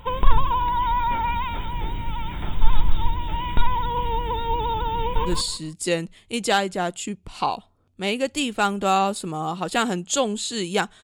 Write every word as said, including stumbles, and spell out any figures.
的时间一家一家去跑，每一个地方都要什么好像很重视一样，